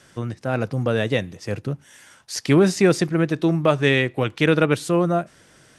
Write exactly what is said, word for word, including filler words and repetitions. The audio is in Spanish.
donde estaba la tumba de Allende, ¿cierto? Si que hubiese sido simplemente tumbas de cualquier otra persona,